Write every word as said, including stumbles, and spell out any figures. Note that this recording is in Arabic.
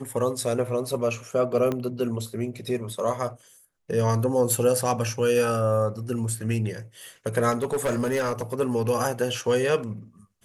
فرنسا، أنا فرنسا بشوف فيها جرائم ضد المسلمين كتير بصراحة. إيه، وعندهم عنصرية صعبة شوية ضد المسلمين يعني. لكن عندكم في ألمانيا أعتقد الموضوع أهدى شوية.